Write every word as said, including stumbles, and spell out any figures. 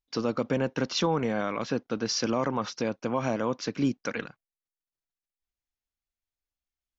kasutada ka penetratsiooni ajal, asetades selle armastajate vahele otse kliitorile.